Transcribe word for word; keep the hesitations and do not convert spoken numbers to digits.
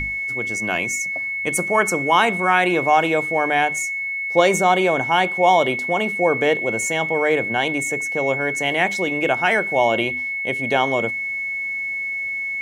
which is nice. It supports a wide variety of audio formats, plays audio in high quality twenty-four bit with a sample rate of ninety-six kilohertz, and actually you can get a higher quality if you download a